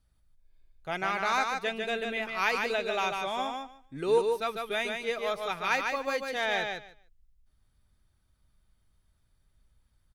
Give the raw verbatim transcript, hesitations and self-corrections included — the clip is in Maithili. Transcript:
कनाडाक जंगल में आगि लगला सँ लोक सब स्वयं के असहाय पबैत छथि।